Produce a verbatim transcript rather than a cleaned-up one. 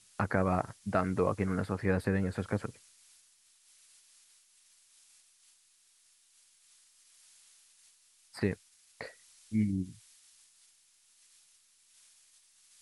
acaba dando a que en una sociedad se den esos casos. Sí. Y